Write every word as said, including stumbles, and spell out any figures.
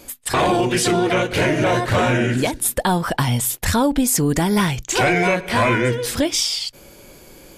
Traubesoda Kellerkalt. Jetzt auch als Traubesoda Light. Kellerkalt. Frisch,